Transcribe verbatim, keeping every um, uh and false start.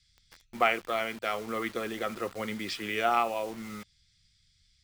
va a ir probablemente a un lobito de licántropo en invisibilidad o a un